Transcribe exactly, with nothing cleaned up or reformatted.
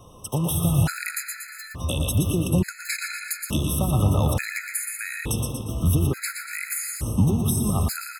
Und zwar entwickelt und die Fahnen auf Velo Move Smart.